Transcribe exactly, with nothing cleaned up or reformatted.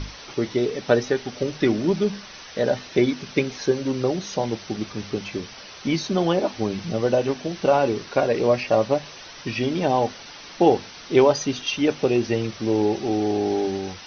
Porque parecia que o conteúdo era feito pensando não só no público infantil. E isso não era ruim, na verdade é o contrário. Cara, eu achava genial. Pô, eu assistia, por exemplo, o